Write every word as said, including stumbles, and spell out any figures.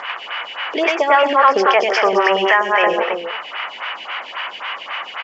Please tell me how to get to Medan Bay.